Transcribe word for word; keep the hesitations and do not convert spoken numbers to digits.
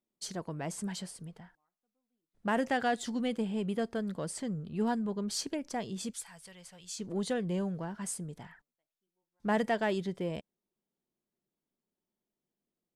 것이라고 말씀하셨습니다. 마르다가 죽음에 대해 믿었던 것은 요한복음 십일 장 이십사 절에서 이십오 절 내용과 같습니다. 마르다가 이르되